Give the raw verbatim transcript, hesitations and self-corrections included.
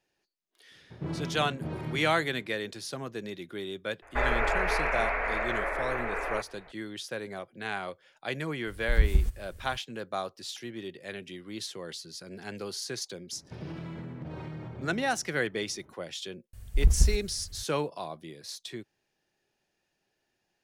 So, John, we are going to get into some of the nitty gritty, but you know, in terms of that, uh, you know, following the thrust that you're setting up now, I know you're very uh, passionate about distributed energy resources and and those systems. Let me ask a very basic question. It seems so obvious to